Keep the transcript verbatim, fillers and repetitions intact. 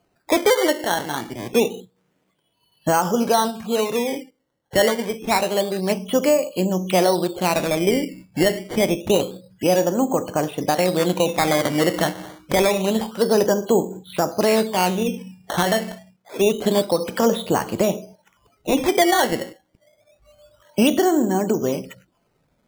ಕುತೂಹಲ ಕಾರಣ ಆಗಿರೋದು. ರಾಹುಲ್ ಗಾಂಧಿಯವರು ಕೆಲವು ವಿಚಾರಗಳಲ್ಲಿ ಮೆಚ್ಚುಗೆ, ಇನ್ನು ಕೆಲವು ವಿಚಾರಗಳಲ್ಲಿ ಎಚ್ಚರಿಕೆ ಎರಡನ್ನೂ ಕೊಟ್ಟು ಕಳಿಸಿದ್ದಾರೆ. ವೇಣುಗೋಪಾಲ್ ಅವರ ಮೂಲಕ ಕೆಲವು ಮಿನಿಸ್ಟರ್ಗಳಿಗಂತೂ ಸಪರೇಟ್ ಆಗಿ ಖಡಕ್ ಸೂಚನೆ ಕೊಟ್ಟು ಕಳಿಸಲಾಗಿದೆ. ಇಂಥದ್ದೆಲ್ಲ ಆಗಿದೆ. ಇದರ ನಡುವೆ